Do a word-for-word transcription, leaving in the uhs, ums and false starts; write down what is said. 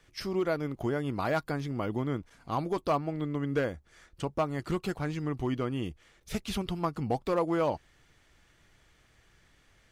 슈르라는 고양이 마약 간식 말고는 아무것도 안 먹는 놈인데 저빵에 그렇게 관심을 보이더니 새끼 손톱만큼 먹더라고요.